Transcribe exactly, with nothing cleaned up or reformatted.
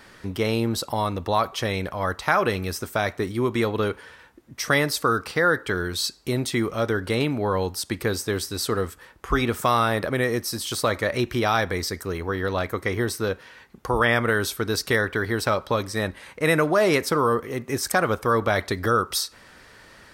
games on the blockchain are touting is the fact that you will be able to transfer characters into other game worlds because there's this sort of predefined, I mean, it's it's just like an A P I basically, where you're like, okay, here's the parameters for this character, here's how it plugs in. And in a way, it's sort of, it, it's kind of a throwback to GURPS.